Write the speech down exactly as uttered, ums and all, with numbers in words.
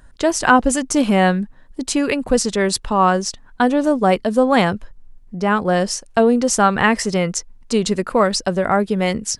Just opposite to him, the two inquisitors paused under the light of the lamp, doubtless owing to some accident due to the course of their arguments.